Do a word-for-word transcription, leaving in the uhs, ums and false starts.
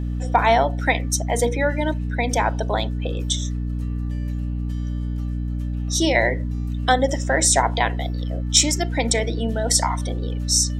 File Print, as if you were going to print out the blank page. Here, under the first drop-down menu, choose the printer that you most often use.